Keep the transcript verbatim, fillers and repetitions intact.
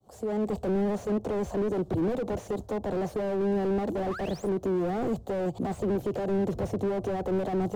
Occidente, este nuevo centro de salud, el primero, por cierto, para la ciudad de Viña del Mar de alta resolutividad. Este va a significar un dispositivo que va a atender a más